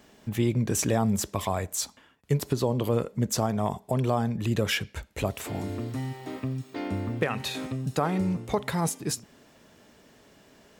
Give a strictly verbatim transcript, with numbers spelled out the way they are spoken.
wegen des Lernens bereits, insbesondere mit seiner Online-Leadership-Plattform. Bernd, dein Podcast ist